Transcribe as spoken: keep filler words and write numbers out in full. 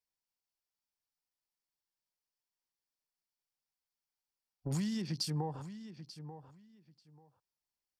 Oui, effectivement. Oui, effectivement. Oui, effectivement.